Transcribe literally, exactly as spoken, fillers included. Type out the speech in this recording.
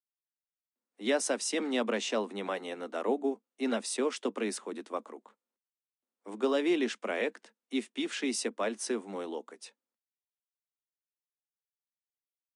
Я совсем не обращал внимания на дорогу и на все, что происходит вокруг. В голове лишь проект и впившиеся пальцы в мой локоть.